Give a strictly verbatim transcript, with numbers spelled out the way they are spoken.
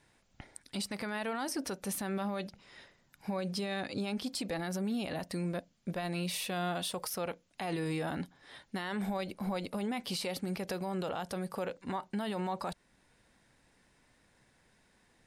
És nekem erről az jutott eszembe, hogy, hogy ilyen kicsiben ez a mi életünkben is sokszor előjön, nem? Hogy, hogy, hogy megkísért minket a gondolat, amikor ma, nagyon magas